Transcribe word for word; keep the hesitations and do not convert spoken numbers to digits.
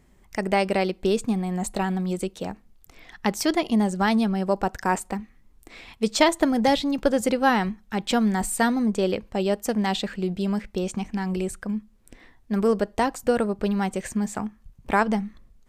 когда играли песни на иностранном языке. Отсюда и название моего подкаста. Ведь часто мы даже не подозреваем, о чем на самом деле поется в наших любимых песнях на английском. Но было бы так здорово понимать их смысл, правда?